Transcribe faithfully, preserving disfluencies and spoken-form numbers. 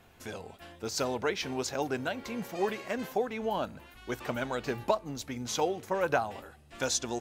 The celebration was held in nineteen forty and forty-one, with commemorative buttons being sold for a dollar. Festival